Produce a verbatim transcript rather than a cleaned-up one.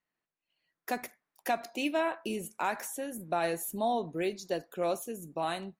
Captiva is accessed by a small bridge that crosses Blind